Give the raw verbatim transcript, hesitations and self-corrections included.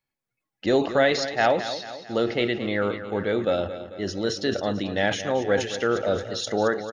Gilchrist House, located near Cordova, is listed on the National Register of Historic